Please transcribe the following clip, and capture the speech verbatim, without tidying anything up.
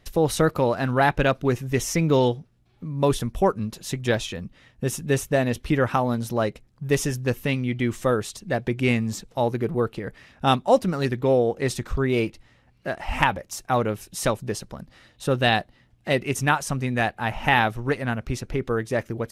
full circle and wrap it up with the single most important suggestion. This this then is Peter Holland's, like, this is the thing you do first that begins all the good work here. Um, ultimately, the goal is to create uh, habits out of self-discipline so that it, it's not something that I have written on a piece of paper exactly what's